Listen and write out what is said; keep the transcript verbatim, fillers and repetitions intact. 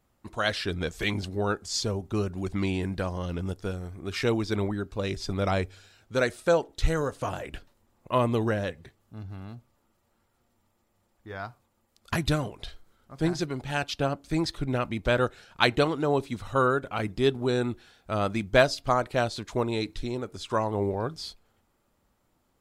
impression that things weren't so good with me and Don, and that the, the show was in a weird place, and that I that I felt terrified on the reg. Mm-hmm. Yeah. I don't. Okay. Things have been patched up. Things could not be better. I don't know if you've heard, I did win uh, the best podcast of twenty eighteen at the Strong Awards.